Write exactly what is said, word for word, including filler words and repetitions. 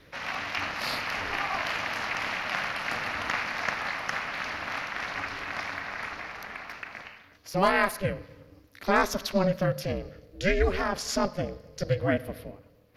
So I ask you, class of twenty thirteen, do you have something to be grateful for?